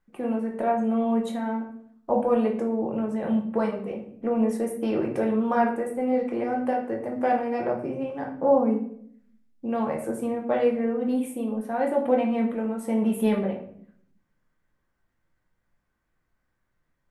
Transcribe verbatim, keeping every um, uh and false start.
que uno se trasnocha, o ponle tú, no sé, un puente, lunes festivo y todo el martes tener que levantarte temprano y ir a la oficina. Uy, no, eso sí me parece durísimo, ¿sabes? O por ejemplo, no sé, en diciembre.